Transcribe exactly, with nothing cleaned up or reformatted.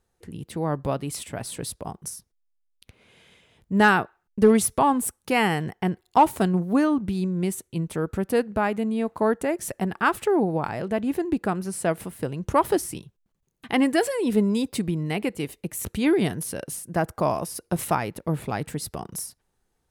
to our body's stress response. Now, the response can and often will be misinterpreted by the neocortex, and after a while, that even becomes a self-fulfilling prophecy. And it doesn't even need to be negative experiences that cause a fight or flight response.